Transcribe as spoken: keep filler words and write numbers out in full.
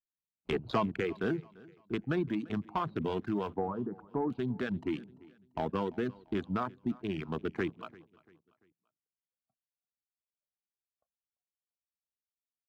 In some cases, it may be impossible to avoid exposing dentine, although this is not the aim of the treatment.